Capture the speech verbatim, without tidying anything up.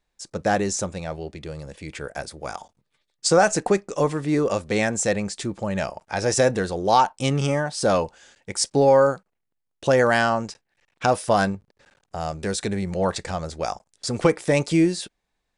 but that is something I will be doing in the future as well. So that's a quick overview of band settings two point oh. As I said, there's a lot in here, so explore, play around, have fun. Um, there's going to be more to come as well. Some quick thank yous.